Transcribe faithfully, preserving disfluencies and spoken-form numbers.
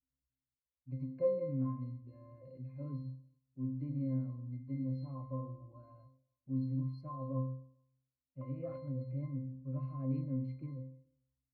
بتتكلم عن ال- الحزن والدنيا، وإن الدنيا صعبة و- والظروف صعبة. فإيه يا أحمد يا كامل، بالراحة علينا مش كده.